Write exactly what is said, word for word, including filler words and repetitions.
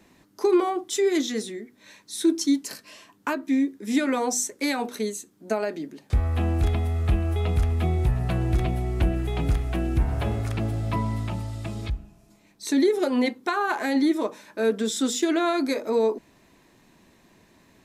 Comment tuer Jésus? Sous-titre « Abus, violence et emprise dans la Bible ». Ce livre n'est pas un livre de sociologue.